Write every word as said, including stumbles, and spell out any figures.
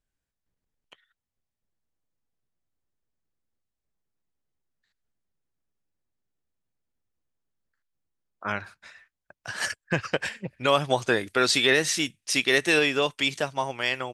Ah, no es Monster Inc. Pero si querés, si, si querés te doy dos pistas más o menos.